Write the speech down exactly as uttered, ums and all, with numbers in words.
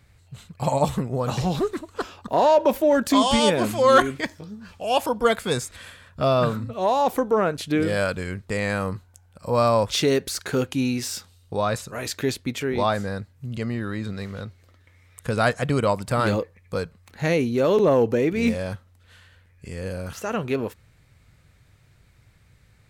All in one day. All, all before two p.m. All before, all for breakfast. Um, all for brunch, dude. Yeah, dude. Damn. Well, chips, cookies, why, Rice Krispie treats. Why, man? Give me your reasoning, man. Because I, I do it all the time. Yo- but hey, YOLO, baby. Yeah. Yeah. I don't give a. F-